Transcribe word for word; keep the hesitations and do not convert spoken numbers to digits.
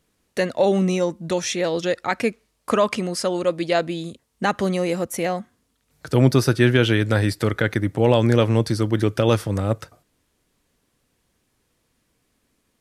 ten O'Neill došiel, že aké kroky musel urobiť, aby naplnil jeho cieľ? K tomuto sa tiež viaže jedna historka, kedy Paula O'Neilla v noci zobudil telefonát.